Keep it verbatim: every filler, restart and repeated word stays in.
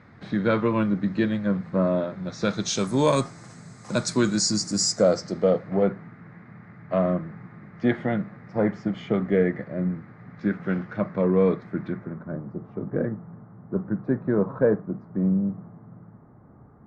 If you've ever learned the beginning of uh, Masechet Shavuot, that's where this is discussed, about what um, different types of shogeg and different kaparot for different kinds of shogeg. The particular chet that's being